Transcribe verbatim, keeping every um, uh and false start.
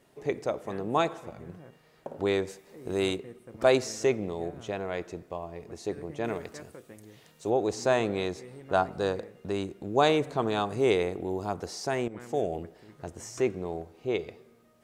Picked up from the microphone with the base signal generated by the signal generator. So what we're saying is that the, the wave coming out here will have the same form as the signal here.